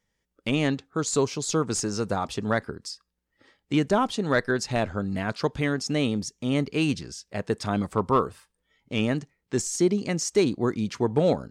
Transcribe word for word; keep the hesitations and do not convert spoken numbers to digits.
and her social services adoption records. The adoption records had her natural parents' names and ages at the time of her birth, and the city and state where each were born,